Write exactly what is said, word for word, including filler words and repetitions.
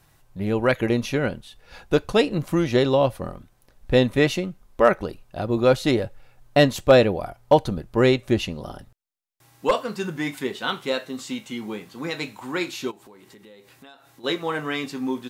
Neil Record Insurance, the Clayton Frugier Law Firm, Penn Fishing, Berkeley, Abu Garcia, and Spiderwire, Ultimate Braid Fishing Line. Welcome to The Big Fish. I'm Captain C T Williams. We have a great show for you today. Now, late morning rains have moved us